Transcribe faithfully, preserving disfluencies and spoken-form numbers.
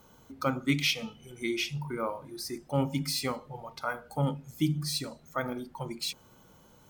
Conviction in Haitian Creole, you say conviction one more time. Conviction. Finally, conviction.